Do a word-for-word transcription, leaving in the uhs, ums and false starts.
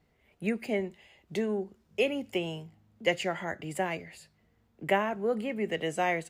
You can do anything that your heart desires. God will give you the desires